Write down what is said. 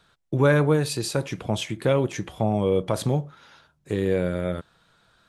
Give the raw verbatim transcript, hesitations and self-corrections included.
Ouais, ouais, c'est ça. Tu prends Suica ou tu prends euh, Pasmo. Et, euh,